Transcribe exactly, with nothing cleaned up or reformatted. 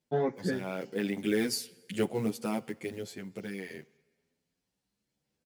O Ok. sea, el inglés, yo cuando estaba pequeño siempre